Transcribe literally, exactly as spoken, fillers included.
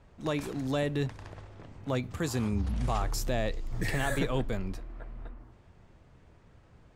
like, lead, like, prison box that cannot be opened.